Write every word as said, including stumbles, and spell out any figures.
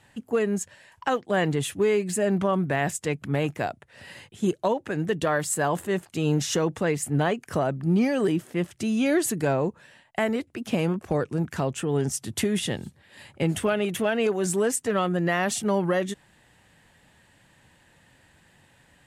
sequins, outlandish wigs, and bombastic makeup. He opened the Darcel fifteen Showplace nightclub nearly fifty years ago, and it became a Portland cultural institution. In twenty twenty, it was listed on the National Register